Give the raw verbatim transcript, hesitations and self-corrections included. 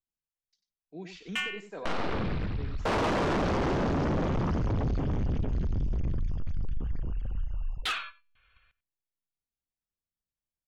Puxa, Interestelar.